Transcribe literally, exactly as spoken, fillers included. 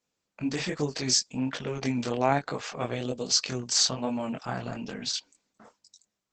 difficulties including the lack of available skilled Solomon Islanders.